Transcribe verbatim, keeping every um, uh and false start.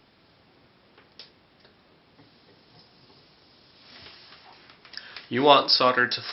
You want solder to